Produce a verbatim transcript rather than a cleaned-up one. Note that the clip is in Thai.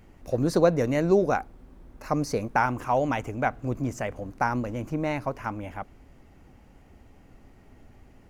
ผมรู้สึกว่าเดี๋ยวนี้ลูกอะทำเสียงตามเขาหมายถึงแบบหงุดหงิดใส่ผมตามเหมือนอย่างที่แม่เขาทำไงครับ